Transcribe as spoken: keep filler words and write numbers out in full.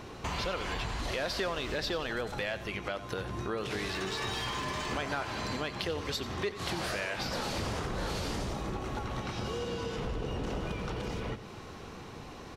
Son of a bitch. Yeah, that's the only that's the only real bad thing about the rosaries is you might not you might kill them just a bit too fast.